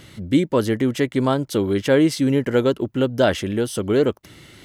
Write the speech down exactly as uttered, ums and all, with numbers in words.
बी पॉझिटिव्हचे किमान चव्वेचाळीस युनिट रगत उपलब्ध आशिल्ल्यो सगळ्यो रक्तपेढी सोदून काड.